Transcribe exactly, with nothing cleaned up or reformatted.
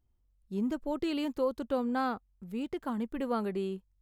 இந்த போட்டிலயும் தோத்துட்டோம்னா வீட்டுக்கு அனுப்பிடுவாங்கடி.